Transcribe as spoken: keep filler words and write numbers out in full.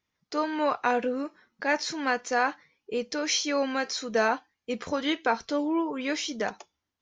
Tomoharu Katsumata et Toshio Matsuda, et produit par Toru Yoshida.